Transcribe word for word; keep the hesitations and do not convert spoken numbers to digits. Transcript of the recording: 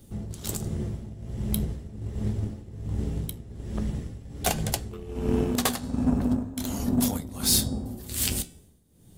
Pointless.